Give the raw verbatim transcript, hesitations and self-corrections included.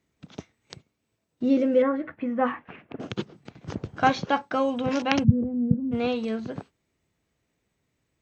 Yiyelim birazcık pizza. Kaç dakika olduğunu ben göremiyorum. Ne yazık.